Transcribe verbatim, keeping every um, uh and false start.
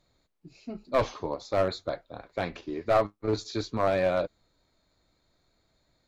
Of course, I respect that. Thank you. That was just my... Uh,